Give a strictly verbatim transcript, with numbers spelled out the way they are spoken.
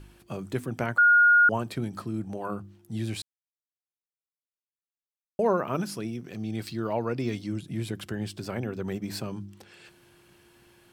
of different backgrounds want to include more user, or honestly, I mean, if you're already a user experience designer, there may be some